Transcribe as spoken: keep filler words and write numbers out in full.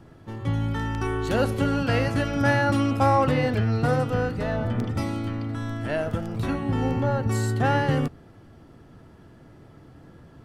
Just a lazy man falling in love again, having too much time.